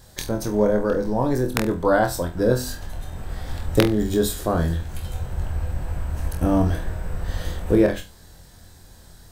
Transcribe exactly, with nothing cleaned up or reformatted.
expensive, whatever. As long as it's made of brass like this, things are just fine. Um, but yeah.